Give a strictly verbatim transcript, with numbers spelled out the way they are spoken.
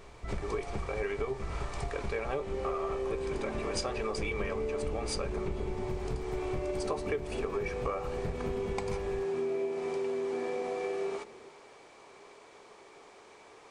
Wait, okay, here we go. Get there now. Uh, click through document. Send you an email in just one second. Stop script if you wish, but.